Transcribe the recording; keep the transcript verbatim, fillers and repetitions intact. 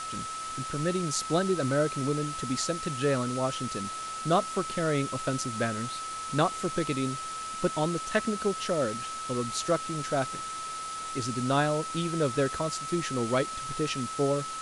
in permitting splendid American women to be sent to jail in Washington, not for carrying offensive banners, not for picketing, but on the technical charge of obstructing traffic, is a denial even of their constitutional right to petition for